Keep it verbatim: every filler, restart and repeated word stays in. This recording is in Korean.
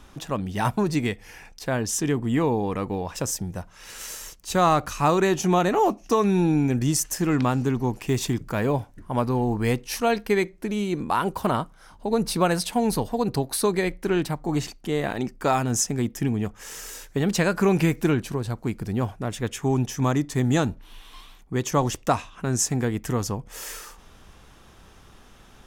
처럼 야무지게 잘 쓰려고요 라고 하셨습니다. 자, 가을의 주말에는 어떤 리스트를 만들고 계실까요? 아마도 외출할 계획들이 많거나 혹은 집안에서 청소 혹은 독서 계획들을 잡고 계실 게 아닐까 하는 생각이 드는군요. 왜냐하면 제가 그런 계획들을 주로 잡고 있거든요. 날씨가 좋은 주말이 되면 외출하고 싶다 하는 생각이 들어서